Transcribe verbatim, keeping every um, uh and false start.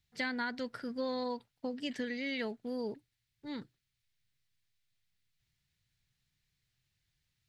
진짜 나도 그거 거기 들리려고. 응.